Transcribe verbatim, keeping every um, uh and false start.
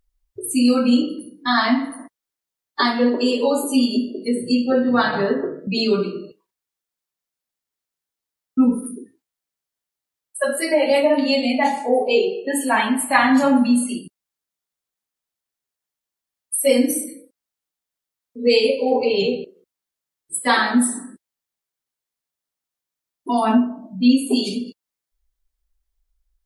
C O D and angle A O C is equal to angle B O D. Proof. सबसे पहले अगर हम ये लें that O A, this line stands on B C. Since ray O A stands on B C,